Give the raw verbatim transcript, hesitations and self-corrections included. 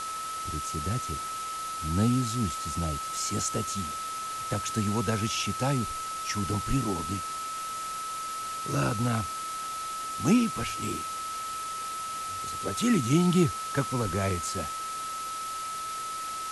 Председатель наизусть знает все статьи, так что его даже считают чудом природы. Ладно, мы пошли. Заплатили деньги, как полагается.